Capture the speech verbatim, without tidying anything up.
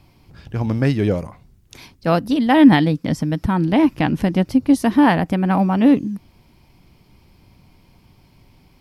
Det har med mig att göra. Jag gillar den här liknelsen med tandläkaren. För att jag tycker så här att jag menar om man nu